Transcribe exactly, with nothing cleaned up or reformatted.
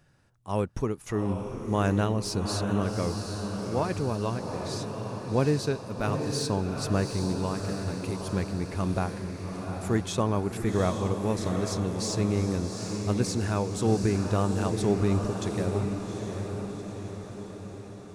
I would put it through my analysis and I'd go, why do I like this? What is it about this song that's making me like it, that keeps making me come back? For each song I would figure out what it was. I'd listen to the singing and I'd listen to how it was all being done, how it was all being put together.